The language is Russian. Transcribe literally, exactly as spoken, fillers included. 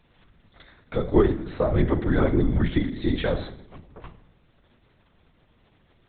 Какой самый популярный мультик сейчас?